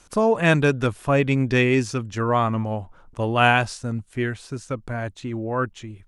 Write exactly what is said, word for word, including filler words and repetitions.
So ended the fighting days of Geronimo, the last and fiercest Apache war chief.